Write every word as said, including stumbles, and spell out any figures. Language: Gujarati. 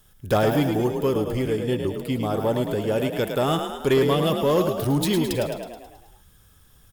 ડાઇવિંગ બોર્ડ પર ઊભી રહીને ડૂબકી મારવાની તૈયારી કરતાં પ્રેમાના પગ ધ્રુજી ઉઠ્યા.